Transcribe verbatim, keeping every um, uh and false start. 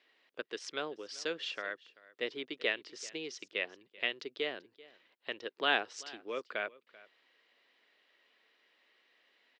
But the smell was so sharp that he began to sneeze again and again, and at last he woke up.